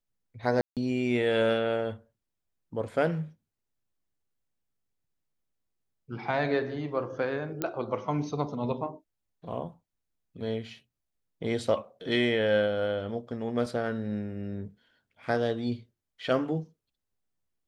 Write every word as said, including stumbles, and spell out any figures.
الحاجة دي آه، برفان. الحاجة دي برفان؟ لا، هو البرفان بيستخدم في النظافة. اه ماشي. ايه صح ايه آه، ممكن نقول مثلا الحاجة دي شامبو.